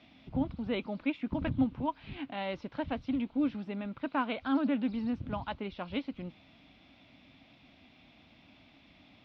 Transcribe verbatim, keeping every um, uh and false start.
Contre, vous avez compris, je suis complètement pour. Euh, c'est très facile, du coup, je vous ai même préparé un modèle de business plan à télécharger. C'est une